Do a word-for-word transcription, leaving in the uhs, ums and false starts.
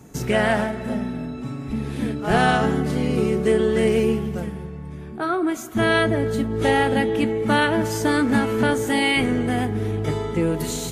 Tarde deleita a uma estrada de pedra que passa na fazenda. É teu destino.